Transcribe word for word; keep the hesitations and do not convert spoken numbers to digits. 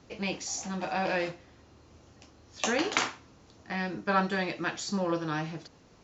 Techniques number zero zero three, um, but I'm doing it much smaller than I have